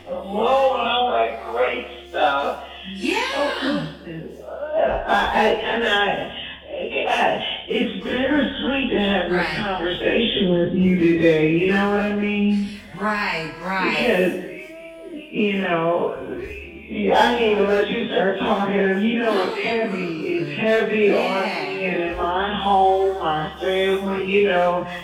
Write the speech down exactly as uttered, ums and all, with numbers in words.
Whoa, all that great stuff. Yeah. I, I, and I, I, it's bittersweet to have right. this conversation with you today. You know what I mean? Right, right. Because, you know, I ain't gonna let you start talking. You know, it's heavy. It's heavy yeah. on me and in my home, my family, you know.